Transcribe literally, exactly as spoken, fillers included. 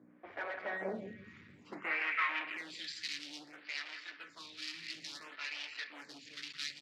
Cemetery. Today, volunteers are standing with the families of the fallen and battle buddies at more than forty-five